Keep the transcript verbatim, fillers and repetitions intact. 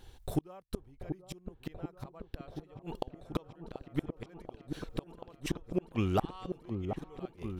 ক্ষুধার্ত ভিখারির জন্য কেনা খাবারটা সে যখন অক্ষুণ্ণ ডাস্টবিনে ফেলে দিল তখন আমার চোখ মুখ লাল